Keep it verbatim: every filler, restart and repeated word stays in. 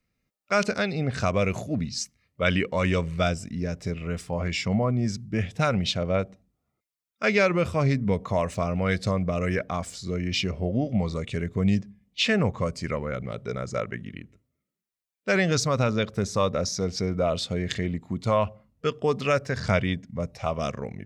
قطعاً این خبر خوبی است، ولی آیا وضعیت رفاه شما نیز بهتر می شود؟ اگر بخواهید با کارفرمایتان برای افزایش حقوق مذاکره کنید، چه نکاتی را باید مد نظر بگیرید؟ در این قسمت از اقتصاد از سلسله درس‌های خیلی کوتاه به قدرت خرید و تورم می‌پردازیم.